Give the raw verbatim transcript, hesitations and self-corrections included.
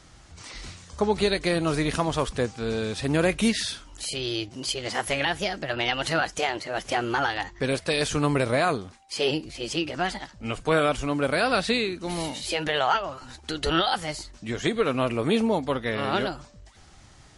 ¿Cómo quiere que nos dirijamos a usted, eh, señor X? Si, si les hace gracia, pero me llamo Sebastián, Sebastián Málaga. Pero este es su nombre real. Sí, sí, sí, ¿qué pasa? ¿Nos puede dar su nombre real así como...? Siempre lo hago. ¿Tú, tú no lo haces? Yo sí, pero no es lo mismo, porque... No, yo... no.